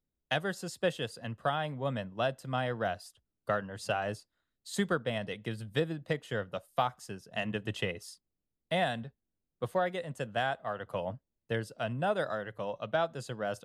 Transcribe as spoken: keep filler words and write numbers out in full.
Ever suspicious and prying woman led to my arrest, Gardner sighs. Super Bandit gives a vivid picture of the fox's end of the chase. And before I get into that article, there's another article about this arrest